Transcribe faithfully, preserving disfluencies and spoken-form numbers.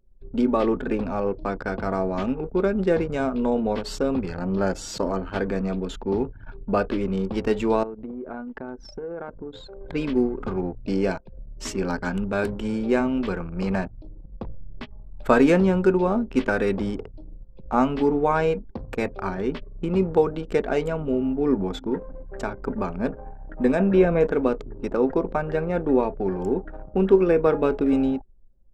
Dibalut ring alpaka Karawang, ukuran jarinya nomor sembilan belas. Soal harganya bosku, batu ini kita jual di angka seratus ribu rupiah. Silakan bagi yang berminat. Varian yang kedua, kita ready anggur white cat eye. Ini body cat eye-nya mumbul bosku, cakep banget. Dengan diameter batu kita ukur panjangnya dua puluh, untuk lebar batu ini